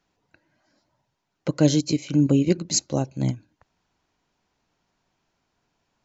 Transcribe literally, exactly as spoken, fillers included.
покажите фильм боевик бесплатные